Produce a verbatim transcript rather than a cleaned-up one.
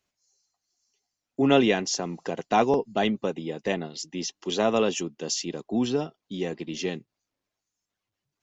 Una aliança amb Cartago va impedir a Atenes disposar de l'ajut de Siracusa i Agrigent.